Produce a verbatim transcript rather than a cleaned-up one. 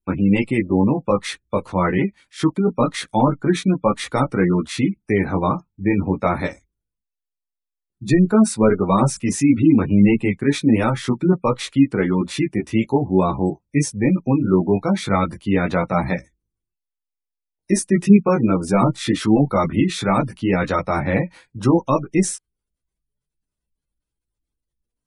महीने के दोनों पक्ष, पखवाड़े, शुक्ल पक्ष और कृष्ण पक्ष का त्रयोदशी तेरहवां दिन होता है। जिनका स्वर्गवास किसी भी महीने के कृष्ण या शुक्ल पक्ष की त्रयोदशी तिथि को हुआ हो, इस दिन उन लोगों का श्राद्ध किया जाता है। इस तिथि पर नवजात शिशुओं का भी श्राद्ध किया जाता है, जो अब इस